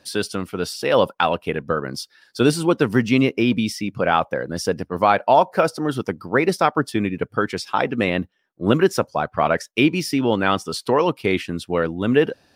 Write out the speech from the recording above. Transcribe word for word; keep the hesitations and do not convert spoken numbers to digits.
system for the sale of allocated bourbons. So this is what the Virginia A B C put out there. And they said to provide all customers with the greatest opportunity to purchase high demand, limited supply products, A B C will announce the store locations where limited